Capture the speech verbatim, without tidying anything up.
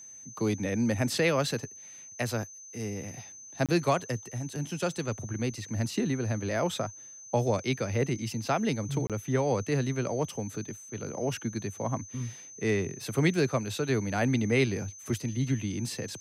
gå i den anden. Men han sagde også, at altså, øh, han ved godt, at han, han synes også, det var problematisk, men han siger alligevel, at han vil ærge sig over ikke at have det i sin samling om to mm. eller fire år. Det har alligevel overtrumfet det, eller overskygget det for ham. Mm. Øh, så for mit vedkommende, så er det jo min egen minimale og fuldstændig ligegyldige indsats